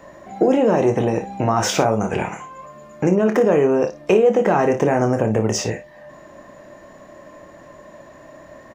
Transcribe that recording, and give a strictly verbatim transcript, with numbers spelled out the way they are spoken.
ഒരു കാര്യത്തിൽ മാസ്റ്റർ ആവുന്നതിലാണ്. നിങ്ങൾക്ക് കഴിവ് ഏത് കാര്യത്തിലാണെന്ന് കണ്ടുപിടിച്ച്